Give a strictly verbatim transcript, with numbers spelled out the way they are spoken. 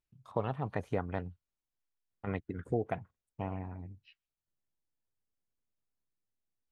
คนก็ทำกระเทียมด้วยนะมันมากินคู่กันใช่